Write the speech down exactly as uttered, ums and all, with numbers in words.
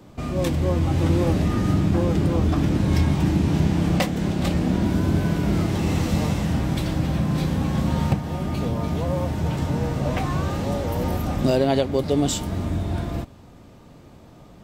Go, go, matur nuwun. Go, go. Nggak ada ngajak foto, Mas.